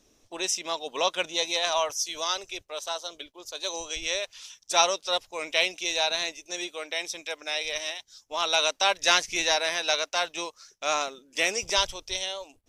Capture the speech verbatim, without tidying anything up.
पूरे सीमा को ब्लॉक कर दिया गया है और सीवान की प्रशासन बिल्कुल सजग हो गई है। चारों तरफ क्वारंटाइन किए जा रहे हैं, जितने भी क्वारंटाइन सेंटर बनाए गए हैं वहाँ लगातार जांच किए जा रहे हैं। लगातार जो दैनिक जांच होते हैं